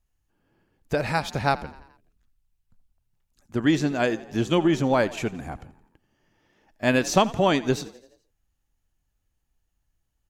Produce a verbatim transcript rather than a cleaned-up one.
That has to happen. The reason I, there's no reason why it shouldn't happen. And at some point, this